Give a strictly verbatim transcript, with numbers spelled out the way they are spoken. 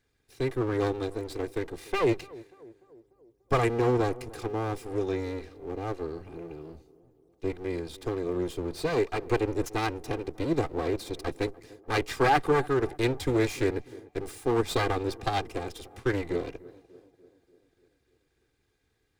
think are real, my things that I think are fake, but I know that can come off really whatever, I don't know, dig me, as Tony La Russa would say, I, but it, it's not intended to be that way. It's just, I think my track record of intuition and foresight on this podcast is pretty good.